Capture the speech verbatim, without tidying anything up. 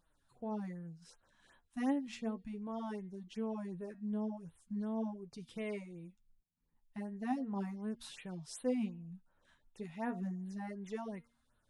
choirs. Then shall be mine the joy that knoweth no decay, and then my lips shall sing to heaven's angelic